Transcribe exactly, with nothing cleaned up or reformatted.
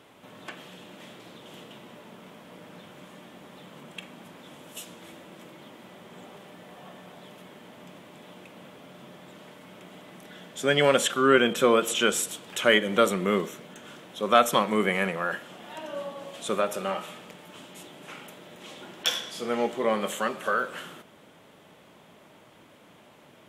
So then you want to screw it until it's just tight and doesn't move. So that's not moving anywhere. So that's enough. So then we'll put on the front part.